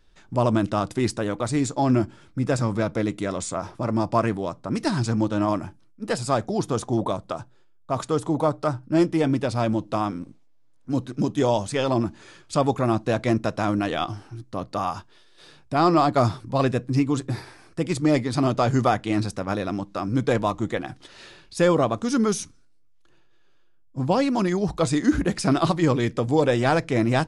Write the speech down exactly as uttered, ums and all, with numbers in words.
valmentaa Twista, joka siis on, mitä se on vielä pelikielossa, varmaan pari vuotta. Mitähän se muuten on? Mitä se sai? kuusitoista kuukautta? kaksitoista kuukautta? No en tiedä mitä sai, mutta, mutta, mutta joo, siellä on savukranaatteja kenttä täynnä ja tota, tämä on aika valitettavasti, niin tekisi mielenkiin sanoa jotain hyvää Kiensestä välillä, mutta nyt ei vaan kykene. Seuraava kysymys. Vaimoni uhkasi yhdeksän avioliittovuoden jälkeen